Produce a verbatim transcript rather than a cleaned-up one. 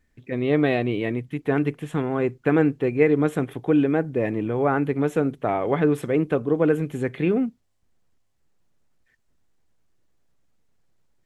كان ياما يعني يعني انت عندك تسع مواد، تمن تجارب مثلا في كل مادة، يعني اللي هو عندك مثلا بتاع واحد وسبعين تجربة لازم تذاكريهم.